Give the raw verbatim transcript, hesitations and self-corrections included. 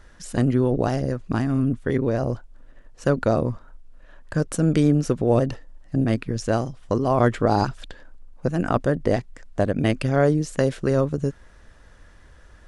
send you away of my own free will. So go, cut some beams of wood, and make yourself a large raft with an upper deck that it may carry you safely over the